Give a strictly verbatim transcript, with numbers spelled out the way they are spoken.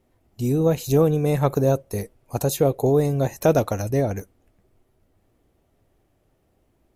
理由は非常に明白であって、私は講演が下手だからである。